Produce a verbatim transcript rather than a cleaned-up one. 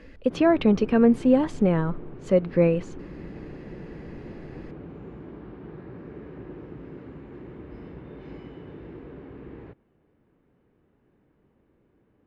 "It's your turn to come and see us now," said Grace.